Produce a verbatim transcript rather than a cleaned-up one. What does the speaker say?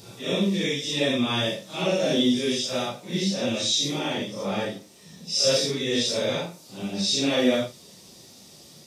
よんじゅういちねんまえ、カナダに移住したクリスチャンの姉妹と会い、久しぶりでしたが、姉妹や